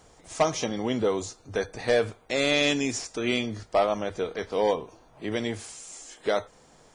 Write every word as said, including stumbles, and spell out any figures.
function in Windows that have any string parameter at all, even if you got